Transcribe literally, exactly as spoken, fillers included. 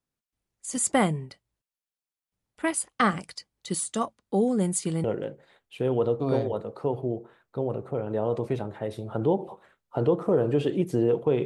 Suspend. Press Act to stop all insulin. 的人，所以我的跟对。我的客户跟我的客人聊的都非常开心，很多很多客人就是一直会